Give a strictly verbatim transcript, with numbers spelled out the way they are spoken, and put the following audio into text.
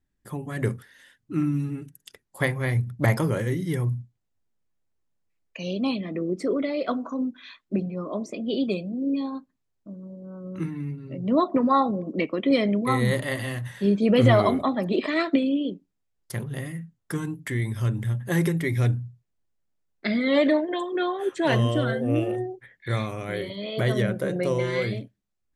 Không qua được. Ừm, khoan khoan, bà có gợi ý gì không? Cái này là đố chữ đấy, ông không, bình thường ông sẽ nghĩ đến ờ, ờ, Ừm, nước đúng không, để có thuyền đúng à, không, à, à. thì thì bây giờ ông Ừ, ông phải nghĩ khác đi. chẳng lẽ kênh truyền hình hả? Ê, kênh truyền hình. Ê, đúng đúng đúng, Ồ, chuẩn chuẩn. ồ. Rồi, Đấy, bây giờ thông tới thông minh tôi. đấy.